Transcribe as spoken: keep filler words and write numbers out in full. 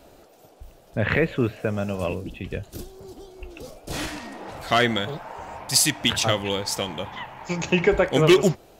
Ne, Jesus se jmenoval určitě. Jaime. Ty jsi piča, vole, Standa. On byl